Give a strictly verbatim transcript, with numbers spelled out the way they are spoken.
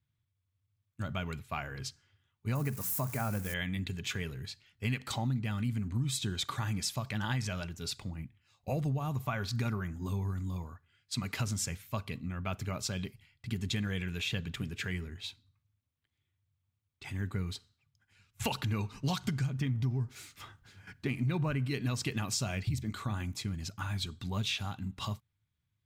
right by where the fire is. We all get the fuck out of there and into the trailers. They end up calming down. Even Rooster is crying his fucking eyes out at this point. All the while, the fire's guttering lower and lower. So my cousins say, fuck it, and they're about to go outside to, to get the generator to the shed between the trailers. Tanner goes, fuck no, lock the goddamn door. Ain't nobody getting else getting outside. He's been crying too, and his eyes are bloodshot and puffed.